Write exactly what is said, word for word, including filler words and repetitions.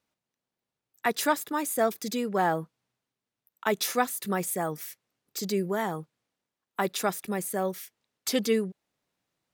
I trust myself to do well. I trust myself to do well. I trust myself to do